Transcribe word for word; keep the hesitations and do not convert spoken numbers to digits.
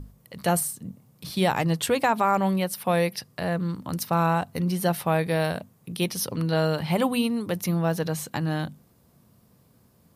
dass hier eine Triggerwarnung jetzt folgt. Ähm, und zwar in dieser Folge geht es um Halloween, beziehungsweise dass eine